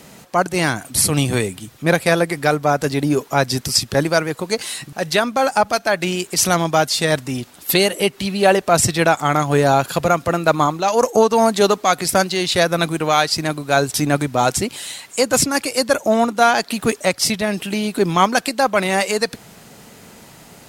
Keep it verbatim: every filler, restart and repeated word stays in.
ਪੜ੍ਹਦਿਆਂ ਸੁਣੀ ਹੋਏਗੀ। ਮੇਰਾ ਖਿਆਲ ਹੈ ਕਿ ਗੱਲਬਾਤ ਜਿਹੜੀ ਉਹ ਅੱਜ ਤੁਸੀਂ ਪਹਿਲੀ ਵਾਰ ਵੇਖੋਗੇ। ਜੰਪਲ ਆਪਾਂ ਤੁਹਾਡੀ ਇਸਲਾਮਾਬਾਦ ਸ਼ਹਿਰ ਦੀ, ਫਿਰ ਇਹ ਟੀ ਵੀ ਵਾਲੇ ਪਾਸੇ ਜਿਹੜਾ ਆਉਣਾ ਹੋਇਆ ਖਬਰਾਂ ਪੜ੍ਹਨ ਦਾ ਮਾਮਲਾ, ਔਰ ਉਦੋਂ ਜਦੋਂ ਪਾਕਿਸਤਾਨ 'ਚ ਸ਼ਾਇਦ ਨਾ ਕੋਈ ਰਿਵਾਜ ਸੀ, ਨਾ ਕੋਈ ਗੱਲ ਸੀ, ਨਾ ਕੋਈ ਬਾਤ ਸੀ। ਇਹ ਦੱਸਣਾ ਕਿ ਇੱਧਰ ਆਉਣ ਦਾ ਕੀ ਕੋਈ ਐਕਸੀਡੈਂਟਲੀ ਕੋਈ ਮਾਮਲਾ ਕਿੱਦਾਂ ਬਣਿਆ ਇਹਦੇ?